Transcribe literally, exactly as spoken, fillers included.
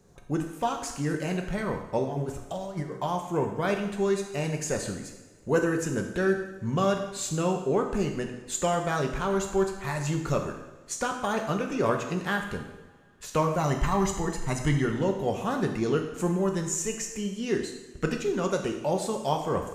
with Fox gear and apparel, along with all your off-road riding toys and accessories. Whether it's in the dirt, mud, snow, or pavement, Star Valley Powersports has you covered. Stop by under the arch in Afton. Star Valley Powersports has been your local Honda dealer for more than sixty years. But did you know that they also offer a